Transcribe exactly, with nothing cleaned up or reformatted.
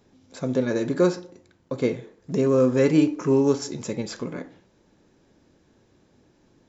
something like that because okay they were very close in secondary school right